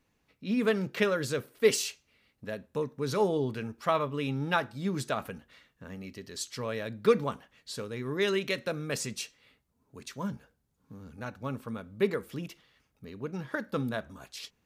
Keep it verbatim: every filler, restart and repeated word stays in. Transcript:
Even killers of fish. That boat was old and probably not used often. I need to destroy a good one so they really get the message. Which one? Not one from a bigger fleet. It wouldn't hurt them that much.